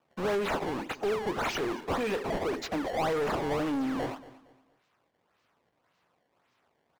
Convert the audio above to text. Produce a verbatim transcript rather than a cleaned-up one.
Rosewood, Orchard Street, Tulip Street and Iris Lane.